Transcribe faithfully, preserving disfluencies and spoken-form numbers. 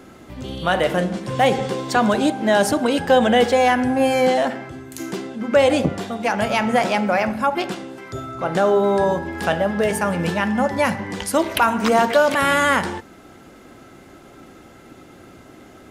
Mà để phần đây cho một ít xúc một ít cơm vào đây cho em búp bê đi, không kẹo nữa em dậy em đói em khóc ấy. Còn đâu phần em búp bê xong thì mình ăn nốt nha. Xúc bằng thìa cơ mà.